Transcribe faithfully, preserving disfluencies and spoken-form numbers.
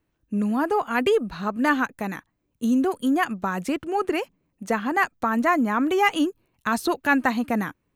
ᱱᱚᱶᱟ ᱫᱚ ᱟᱹᱰᱤ ᱵᱷᱟᱵᱱᱟᱣᱟᱜ ᱠᱟᱱᱟ ! ᱤᱧ ᱫᱚ ᱤᱧᱟᱹᱜ ᱵᱟᱡᱮᱴ ᱢᱩᱫᱽᱨᱮ ᱡᱟᱦᱟᱱᱟᱜ ᱯᱟᱸᱡᱟ ᱧᱟᱢ ᱨᱮᱭᱟᱜ ᱤᱧ ᱟᱥᱚᱜ ᱠᱟᱱ ᱛᱟᱦᱮᱸ ᱠᱟᱱᱟ ᱾